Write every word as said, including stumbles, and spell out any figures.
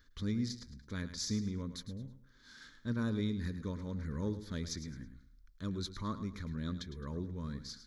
pleased and glad to see me once more, and Aileen had got on her old face again, and was partly come round to her old ways.